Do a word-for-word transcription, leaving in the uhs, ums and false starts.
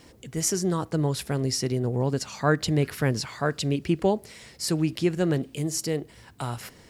This is not the most friendly city in the world. It's hard to make friends. It's hard to meet people. So we give them an instant uh,